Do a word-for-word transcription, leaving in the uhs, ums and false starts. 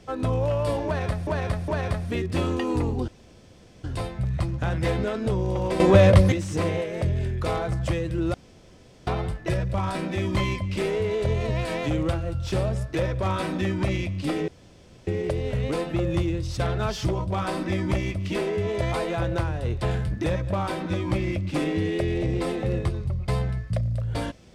I know where, where, where we do, and then I know where we say, cause dreadlock step on the wicked, the righteous step on the wicked, revelation a show up on the wicked, I and I step on the wicked.